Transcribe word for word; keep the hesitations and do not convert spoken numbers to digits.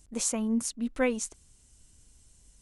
The saints be praised.